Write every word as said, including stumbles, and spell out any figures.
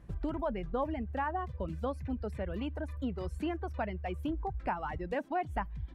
Turbo de doble entrada con dos punto cero litros y doscientos cuarenta y cinco caballos de fuerza.